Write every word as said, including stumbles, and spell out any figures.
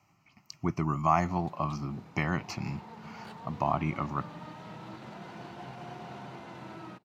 with the revival of the baryton, a body of re-